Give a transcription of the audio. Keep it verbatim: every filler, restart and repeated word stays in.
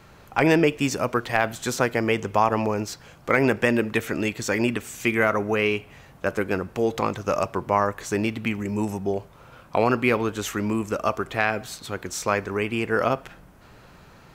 I'm going to make these upper tabs just like I made the bottom ones, but I'm going to bend them differently because I need to figure out a way that they're going to bolt onto the upper bar because they need to be removable. I want to be able to just remove the upper tabs so I could slide the radiator up.